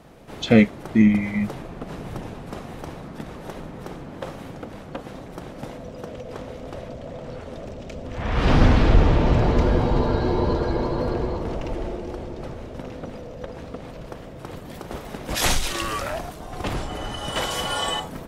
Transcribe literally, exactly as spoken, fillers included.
take the